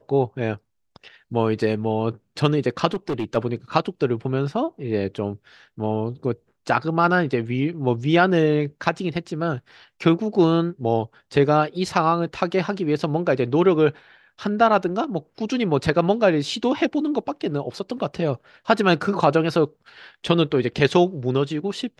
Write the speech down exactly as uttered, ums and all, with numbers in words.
고, 예. 뭐 이제 뭐 저는 이제 가족들이 있다 보니까 가족들을 보면서 이제 좀 뭐 그 자그마한 이제 위 뭐 위안을 가지긴 했지만 결국은 뭐 제가 이 상황을 타개하기 위해서 뭔가 이제 노력을 한다라든가 뭐 꾸준히 뭐 제가 뭔가를 시도해 보는 것밖에는 없었던 것 같아요. 하지만 그 과정에서 저는 또 이제 계속 무너지고